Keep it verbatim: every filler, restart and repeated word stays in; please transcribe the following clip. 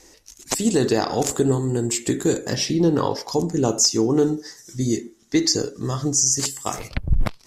Viele der aufgenommenen Stücke erschienen auf Kompilationen wie "Bitte, machen Sie sich frei!